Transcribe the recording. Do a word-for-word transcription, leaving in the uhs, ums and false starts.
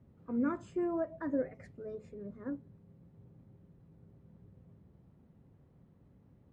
I'm not sure what other explanation we have.